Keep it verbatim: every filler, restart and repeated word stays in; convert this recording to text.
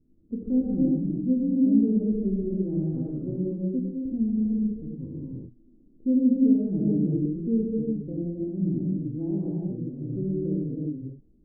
The president, hidden under the paper wrapper, wore a six-penny picture book. Kitty's grandmother was proof of spending money lavishly on birthday days.